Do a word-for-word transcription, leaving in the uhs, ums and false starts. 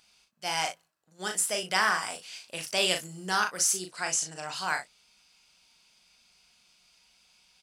that once they die, if they have not received Christ into their heart,